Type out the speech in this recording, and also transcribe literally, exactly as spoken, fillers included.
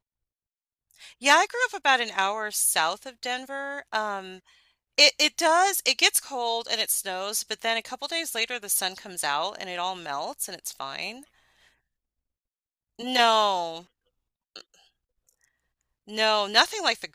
Yeah, I grew up about an hour south of Denver. Um, it it does, it gets cold and it snows, but then a couple days later the sun comes out and it all melts and it's fine. No, no, nothing like the